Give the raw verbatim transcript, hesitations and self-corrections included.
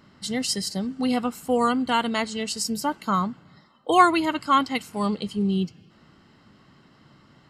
Imagineer System. We have a forum dot imagineer systems dot com, or we have a contact form if you need